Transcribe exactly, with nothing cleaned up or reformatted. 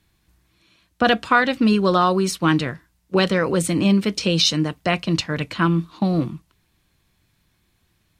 But a part of me will always wonder whether it was an invitation that beckoned her to come home.